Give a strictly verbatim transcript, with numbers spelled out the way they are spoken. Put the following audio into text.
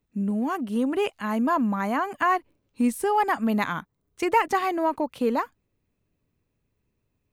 ᱱᱚᱶᱟ ᱜᱮᱢ ᱨᱮ ᱟᱭᱢᱟ ᱢᱟᱸᱭᱟᱸᱝ ᱟᱨ ᱦᱤᱸᱥᱟᱹᱣᱟᱱᱟᱜ ᱢᱮᱱᱟᱜᱼᱟ ᱾ ᱪᱮᱫᱟᱜ ᱡᱟᱦᱟᱭ ᱱᱚᱣᱟ ᱠᱚ ᱠᱷᱮᱞᱟ ?